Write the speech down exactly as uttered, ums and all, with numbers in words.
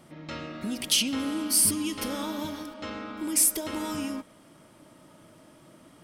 Ни к чему суета, мы с тобою